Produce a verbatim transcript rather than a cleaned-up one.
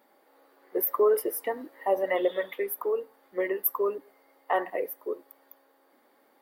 The school system has an elementary school, middle school, and high school.